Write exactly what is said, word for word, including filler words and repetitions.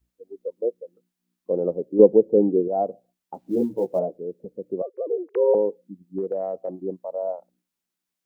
de muchos meses, ¿no? Con el objetivo puesto en llegar a tiempo para que este Festival Flamenco sirviera también para